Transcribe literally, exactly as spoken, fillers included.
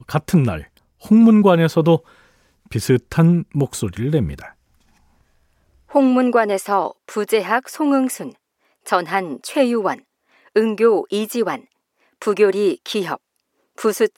같은 날 홍문관에서도 비슷한 목소리를 냅니다. 홍문관에서 부재학 송응순, 전한 최유원, 응교 이지환, 부교리 기협, 부숫